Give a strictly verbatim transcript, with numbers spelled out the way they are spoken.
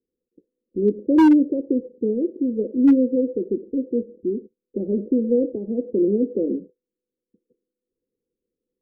Les premiers capétiens pouvaient ignorer cette prophétie car elle pouvait paraître lointaine.